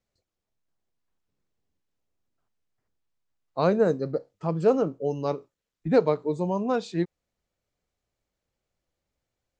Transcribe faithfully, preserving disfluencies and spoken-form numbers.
Aynen ya, be- tabii canım onlar, bir de bak o zamanlar şey